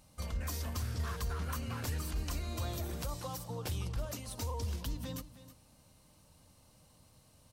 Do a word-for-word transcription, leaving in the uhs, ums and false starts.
When you talk of police, God is holy.